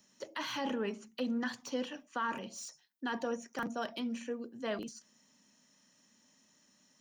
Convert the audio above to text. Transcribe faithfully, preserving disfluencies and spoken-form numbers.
Oherwydd ei natur farus, nad oedd ganddo unrhyw ddewis.